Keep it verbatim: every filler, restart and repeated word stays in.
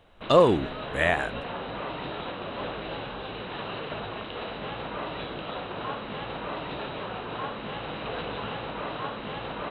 Oh, bad.